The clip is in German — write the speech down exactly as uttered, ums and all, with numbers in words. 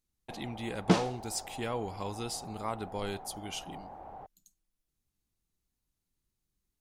wird ihm die Erbauung des Kiau-Hauses in Radebeul zugeschrieben.